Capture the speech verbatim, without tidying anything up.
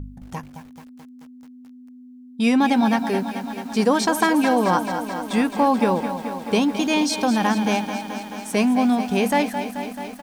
言うまでもなく、自動車産業は重工業、電気電子と並んで戦後の経済復